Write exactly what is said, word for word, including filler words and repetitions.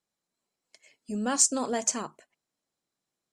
You must not let up.